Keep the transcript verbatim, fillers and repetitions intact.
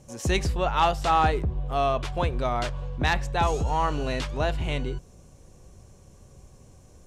He's a six foot outside uh, point guard, maxed out arm length, left-handed.